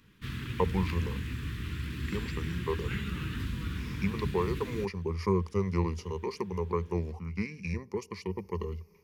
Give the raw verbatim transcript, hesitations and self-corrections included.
обожжена тем, что ей продали. Именно поэтому очень большой акцент делается на то, чтобы набрать новых людей и им просто что-то продать.